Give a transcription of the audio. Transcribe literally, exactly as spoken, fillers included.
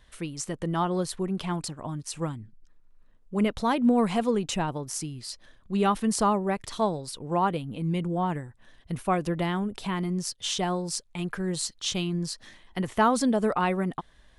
freeze that the Nautilus would encounter on its run. When it plied more heavily traveled seas, we often saw wrecked hulls rotting in mid-water, and farther down, cannons, shells, anchors, chains, and a thousand other iron